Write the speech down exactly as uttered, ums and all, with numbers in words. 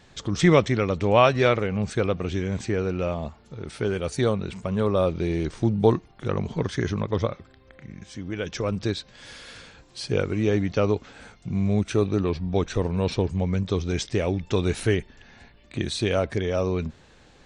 Exclusiva tira la toalla, renuncia a la presidencia de la Federación Española de Fútbol, que a lo mejor sí es una cosa que si hubiera hecho antes se habría evitado muchos de los bochornosos momentos de este auto de fe que se ha creado en